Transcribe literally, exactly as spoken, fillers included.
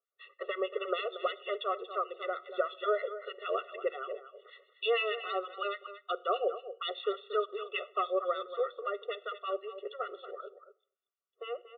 If they're making a mess, why can't y'all just tell them to get out? Because y'all sure could tell us to get out. And as a black adult, I should still do get followed around the store, so why can't I follow these kids around the store? Hmm?